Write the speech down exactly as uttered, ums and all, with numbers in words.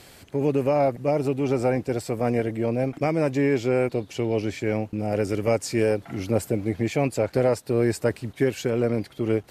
powodowała bardzo duże zainteresowanie regionem. Mamy nadzieję, że to przełoży się na rezerwacje już w następnych miesiącach. Teraz to jest taki pierwszy element, który